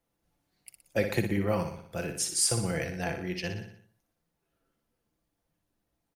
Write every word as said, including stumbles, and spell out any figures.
I could be wrong, but it's somewhere in that region.